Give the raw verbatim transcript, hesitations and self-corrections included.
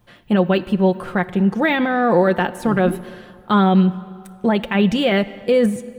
you know, white people correcting grammar or that sort of um, like idea is